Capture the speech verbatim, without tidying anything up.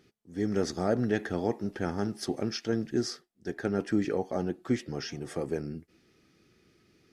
Wem das Reiben der Karotten per Hand zu anstrengend ist, der kann natürlich auch eine Küchenmaschine verwenden.